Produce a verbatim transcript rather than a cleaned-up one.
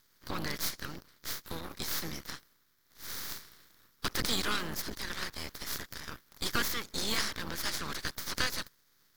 보내지도 있습니다. 어떻게 이런 선택을 하게 됐을까요? 이것을 이해하려면 사실 우리가 두 가지